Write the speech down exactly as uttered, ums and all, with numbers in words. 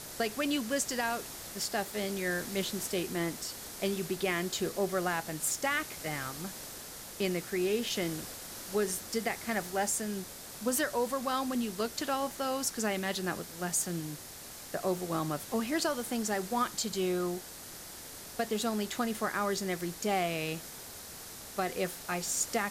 Like when you listed out the stuff in your mission statement and you began to overlap and stack them in the creation, was did that kind of lessen, was there overwhelm when you looked at all of those? Because I imagine that would lessen the overwhelm of, oh, here's all the things I want to do, but there's only twenty-four hours in every day. But if I stack